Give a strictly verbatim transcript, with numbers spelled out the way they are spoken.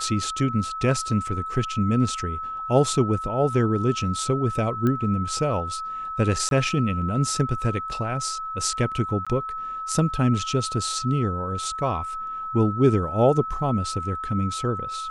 sees students destined for the Christian ministry, also with all their religions so without root in themselves that a session in an unsympathetic class, a skeptical book, sometimes just a sneer or a scoff, will wither all the promise of their coming service.